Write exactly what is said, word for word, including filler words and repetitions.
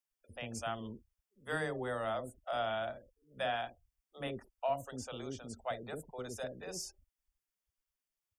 things I'm very aware of uh, that make offering solutions quite difficult is that this